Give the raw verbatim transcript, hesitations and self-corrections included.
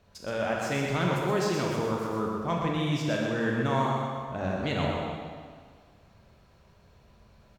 Uh, at the same time, of course, you know, for, for companies that were not, uh, you know,